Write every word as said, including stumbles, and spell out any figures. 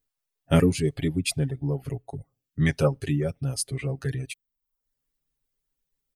Оружие привычно легло в руку. Металл приятно остужал горячим.